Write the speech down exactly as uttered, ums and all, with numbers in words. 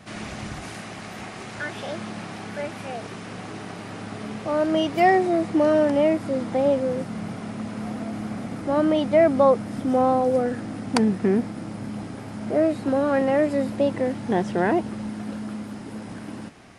Mommy, theirs is small and theirs is bigger. Mommy, they're both smaller. Mm-hmm. They're small and theirs is bigger. That's right.